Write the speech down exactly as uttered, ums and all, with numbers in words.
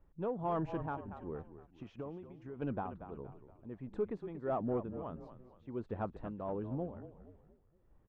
No harm should happen to her. She should only be driven about a little, and if he took his finger out more than once, she was to have ten dollars more.